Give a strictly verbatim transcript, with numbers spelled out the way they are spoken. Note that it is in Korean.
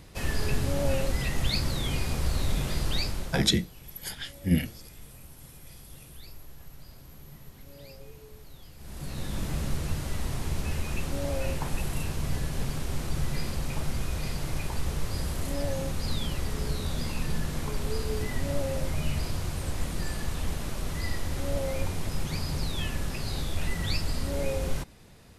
알지? 응.